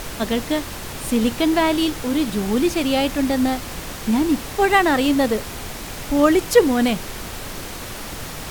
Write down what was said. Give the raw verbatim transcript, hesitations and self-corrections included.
മകൾക്ക് സിലിക്കൺ വാലിയിൽ ഒരു ജോലി ശരിയായിട്ടുണ്ടെന്ന് ഞാൻ ഇപ്പോഴാണ് അറിയുന്നത്. പൊളിച്ചു മോനെ.